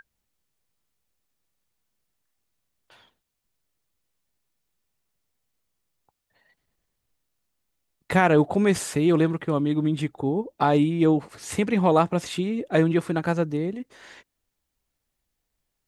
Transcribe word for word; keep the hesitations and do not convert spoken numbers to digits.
Cara, eu comecei, eu lembro que um amigo me indicou, aí eu sempre enrolar pra assistir, aí um dia eu fui na casa dele.